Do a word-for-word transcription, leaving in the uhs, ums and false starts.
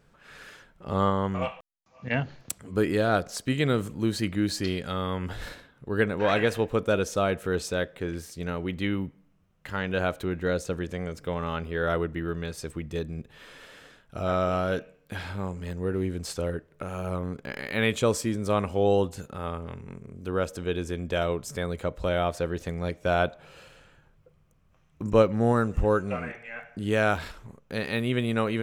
Um, uh, yeah. But yeah, speaking of loosey goosey, um, we're gonna. Well, I guess we'll put that aside for a sec because you know we do kind of have to address everything that's going on here. I would be remiss if we didn't. Uh, oh man, where do we even start? Um, N H L season's on hold. Um, the rest of it is in doubt. Stanley Cup playoffs, everything like that. But more important, yeah, and, and even you know even.